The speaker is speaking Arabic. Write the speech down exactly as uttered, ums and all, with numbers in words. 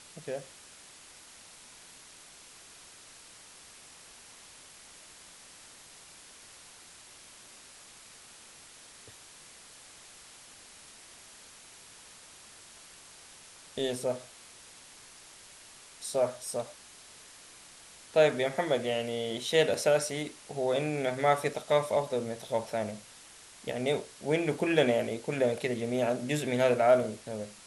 Okay. ايه صح. صح صح. طيب يا محمد، يعني الشيء الأساسي هو إنه ما في ثقافة أفضل من ثقافة ثانية. يعني وإنه كلنا، يعني كلنا كده جميعا جزء من هذا العالم المتنوع.